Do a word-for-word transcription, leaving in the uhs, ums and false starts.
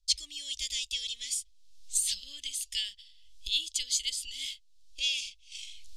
仕込みをいただいております。そうですか。いい調子ですね。ええ。